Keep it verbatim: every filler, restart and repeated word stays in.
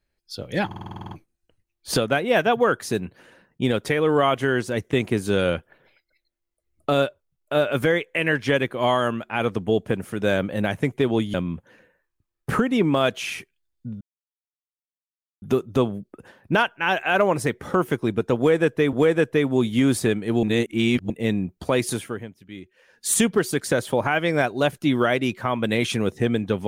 So, yeah. So that, yeah, that works. And, you know, Taylor Rogers, I think, is a, a, a very energetic arm out of the bullpen for them. And I think they will use him pretty much the, the, not, not I don't want to say perfectly, but the way that they, way that they will use him, it will be in places for him to be super successful. Having that lefty righty combination with him and Duvall